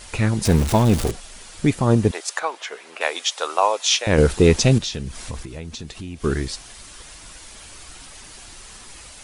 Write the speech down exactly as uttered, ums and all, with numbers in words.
accounts in the Bible, we find that its culture engaged a large share of the attention of the ancient Hebrews.